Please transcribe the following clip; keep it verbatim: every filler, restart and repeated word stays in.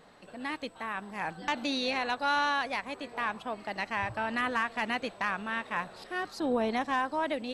ก็น่าติดตามค่ะดีค่ะแล้วก็อยากให้ติดตามชมกันนะคะก็น่ารักค่ะน่าติดตามมากค่ะภาพสวยนะคะก็เดี๋ยวนี้